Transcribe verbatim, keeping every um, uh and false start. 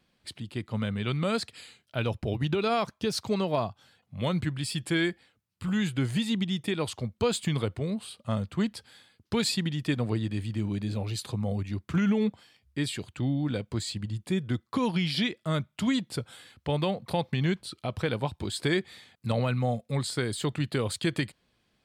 Expliquait quand même Elon Musk. Alors pour huit dollars, qu'est-ce qu'on aura ? Moins de publicité, plus de visibilité lorsqu'on poste une réponse à un tweet, possibilité d'envoyer des vidéos et des enregistrements audio plus longs, et surtout la possibilité de corriger un tweet pendant trente minutes après l'avoir posté. Normalement, on le sait, sur Twitter, ce qui est écrit